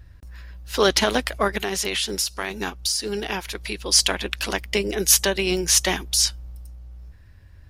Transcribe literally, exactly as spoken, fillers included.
Philatelic organizations sprang up soon after people started collecting and studying stamps.